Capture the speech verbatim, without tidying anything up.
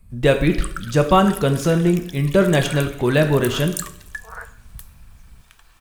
Vidyapeeth Japan concerning international collaboration